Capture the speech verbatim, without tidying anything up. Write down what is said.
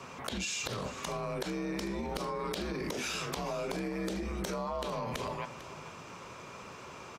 Krishna Hare Hare Hare Rama